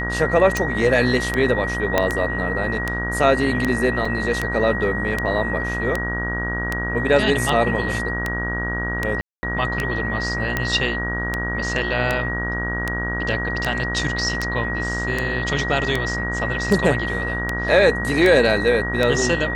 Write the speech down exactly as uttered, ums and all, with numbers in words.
şakalar çok yerelleşmeye de başlıyor bazı anlarda. Hani sadece İngilizlerin anlayacağı şakalar dönmeye falan başlıyor. O biraz yani beni sarmamıştı. Evet. Makul bulurum aslında. Yani şey mesela bir dakika bir tane Türk sitcom dizisi Çocuklar Duymasın. Sanırım sitcom'a giriyor o da. Evet giriyor herhalde evet. Biraz mesela